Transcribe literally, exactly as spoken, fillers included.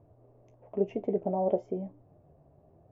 включи телеканал россия